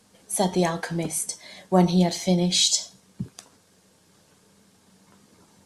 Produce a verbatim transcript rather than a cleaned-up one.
said the alchemist, when he had finished.